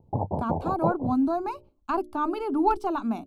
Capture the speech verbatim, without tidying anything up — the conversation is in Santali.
ᱠᱟᱛᱷᱟ ᱨᱚᱲ ᱵᱚᱱᱫᱚᱭ ᱢᱮ ᱟᱨ ᱠᱟᱹᱢᱤ ᱨᱮ ᱨᱩᱣᱟᱹᱲ ᱪᱟᱞᱟᱜ ᱢᱮ।